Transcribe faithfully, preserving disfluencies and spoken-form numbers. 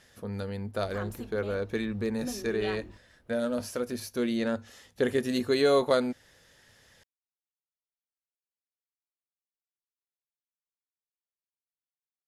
fondamentale anche per, Anziché per il benessere meglio. della nostra testolina. Perché ti dico, io quando